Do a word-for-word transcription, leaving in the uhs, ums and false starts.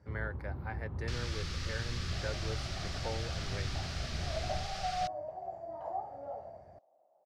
America, I had dinner with Aaron, Douglas, Nicole, and Wade.